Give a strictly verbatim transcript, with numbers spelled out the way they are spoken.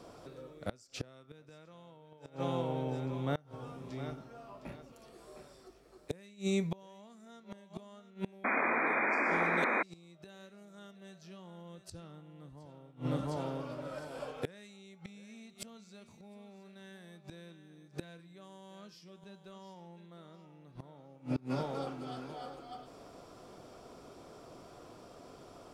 از کعبه در آمدی ای با همگان مونس ای در همه جا تنها ای بی تو ز خون دل دریا شده دامن ها